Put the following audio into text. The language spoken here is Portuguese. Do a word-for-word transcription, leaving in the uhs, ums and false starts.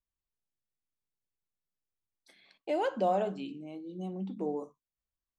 Eu adoro a Disney, a Disney é muito boa.